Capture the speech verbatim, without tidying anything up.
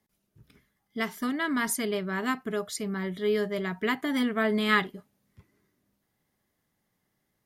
La zona más elevada próxima al Río de la Plata del balneario.